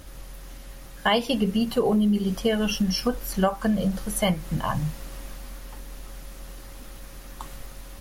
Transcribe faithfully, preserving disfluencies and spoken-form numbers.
Reiche Gebiete ohne militärischen Schutz locken Interessenten an.